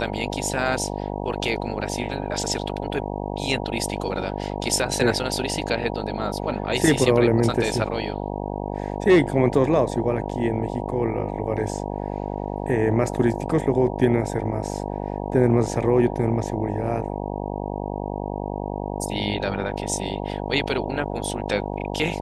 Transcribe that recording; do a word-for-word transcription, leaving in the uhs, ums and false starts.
también quizás porque como Brasil hasta cierto punto es bien turístico, ¿verdad? Quizás en las Sí, zonas turísticas es donde más, bueno, ahí sí, sí siempre hay probablemente bastante sí. desarrollo. Sí, como en todos lados, igual aquí en México los lugares eh, más turísticos luego tienden a ser más, tener más desarrollo, tener más seguridad. Sí, la verdad que sí. Oye, pero una consulta, ¿qué